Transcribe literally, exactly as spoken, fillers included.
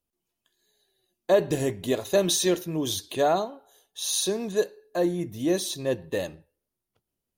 Ad d-heyyiɣ tamsirt n uzekka send ad yi-d-yas naddam.